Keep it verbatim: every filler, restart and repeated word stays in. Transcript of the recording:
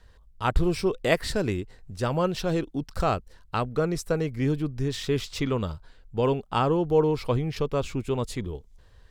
আঠারোশো এক সালে জামান শাহের উৎখাত, আফগানিস্তানে গৃহযুদ্ধের শেষ ছিল না, বরং আরও বড় সহিংসতার সূচনা ছিল।